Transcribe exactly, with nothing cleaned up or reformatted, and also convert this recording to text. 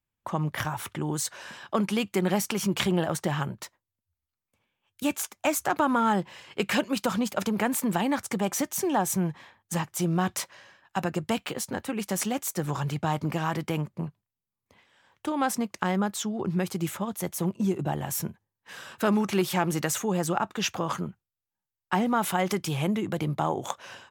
komm kraftlos und legt den restlichen Kringel aus der Hand. »Jetzt esst aber mal, ihr könnt mich doch nicht auf dem ganzen Weihnachtsgebäck sitzen lassen«, sagt sie matt, aber Gebäck ist natürlich das Letzte, woran die beiden gerade denken. Thomas nickt Alma zu und möchte die Fortsetzung ihr überlassen. Vermutlich haben sie das vorher so abgesprochen. Alma faltet die Hände über dem Bauch,